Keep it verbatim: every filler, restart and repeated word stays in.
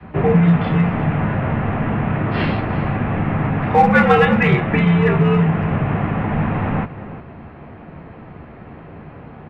ผมเป็นมาตั้งสี่ปีแล้ว